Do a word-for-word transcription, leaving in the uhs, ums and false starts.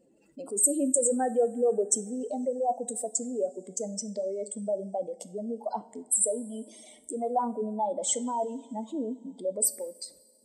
Nikusihi mtazamaji wa Global T V, endelea kutufuatilia kupitia mitandao yetu mbalimbali ya kijamii kwa updates zaidi. Jina langu ni Naila Shomari na hii ni Global Sport.